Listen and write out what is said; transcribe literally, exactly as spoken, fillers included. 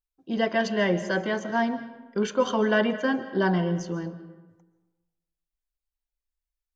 Irakaslea izateaz gain, Eusko Jaurlaritzan lan egin zuen.